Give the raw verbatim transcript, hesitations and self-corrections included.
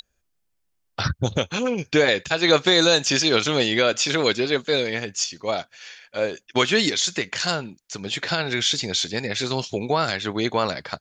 对，他这个悖论其实有这么一个，其实我觉得这个悖论也很奇怪，呃，我觉得也是得看怎么去看这个事情的时间点，是从宏观还是微观来看。